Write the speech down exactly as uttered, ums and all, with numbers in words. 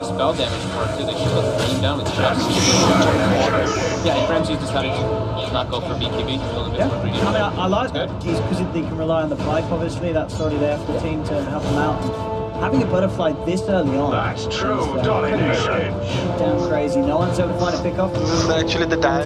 Spell damage for it too. They should have beam down with shots. Yeah, if Ramsey decided to not go for B K B, yeah. I mean, I, I like that because they can rely on the pipe, obviously. That's already there for the yeah. team to help them out. And having a butterfly this early on. That's true, domination. Damn crazy. No one's able to find a pick off. Actually, the time.